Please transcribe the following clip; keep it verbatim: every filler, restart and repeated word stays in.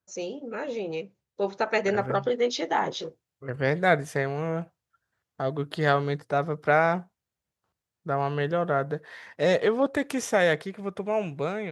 Sim, imagine. O povo tá perdendo É a ver- própria identidade. é verdade, isso aí é uma, algo que realmente dava pra dar uma melhorada. É, eu vou ter que sair aqui que eu vou tomar um banho.